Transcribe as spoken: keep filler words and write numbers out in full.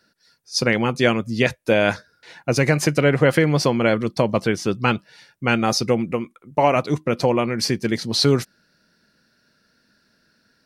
Så länge man inte gör något jätte... Alltså jag kan inte sitta och redigera film och så med det, då tar batteriet slut. Men, men alltså de, de, bara att upprätthålla när du sitter liksom och surfar